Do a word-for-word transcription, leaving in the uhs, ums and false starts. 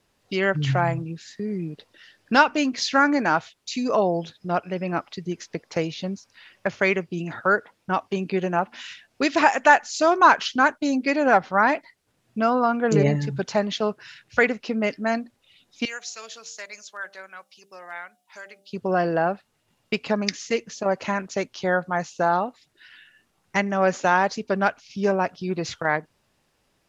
fear of mm-hmm. trying new food, not being strong enough, too old, not living up to the expectations, afraid of being hurt, not being good enough. We've had that so much, not being good enough, right? No longer living yeah. to potential, afraid of commitment, fear of social settings where I don't know people around, hurting people I love, becoming sick so I can't take care of myself, and no anxiety, but not feel like you described.